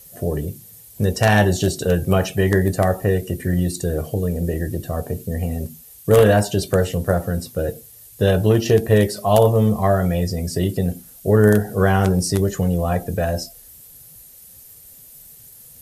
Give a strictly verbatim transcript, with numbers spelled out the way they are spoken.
forty. And the T A D is just a much bigger guitar pick if you're used to holding a bigger guitar pick in your hand. Really, that's just personal preference, but the blue chip picks, all of them are amazing. So you can order around and see which one you like the best.